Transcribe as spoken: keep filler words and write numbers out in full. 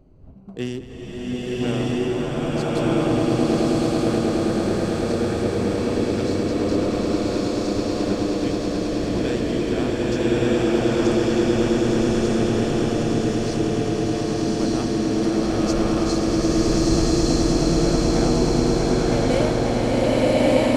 Et